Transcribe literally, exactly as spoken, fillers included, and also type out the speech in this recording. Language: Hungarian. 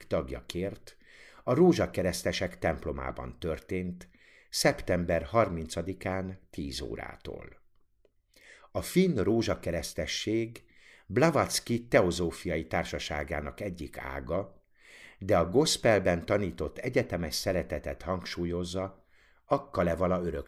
tagjaként a rózsakeresztesek templomában történt, szeptember harmincadikán tíz órától. A finn rózsakeresztesség Blavatsky teozófiai társaságának egyik ága, de a gospelben tanított egyetemes szeretetet hangsúlyozza a Kalevala örök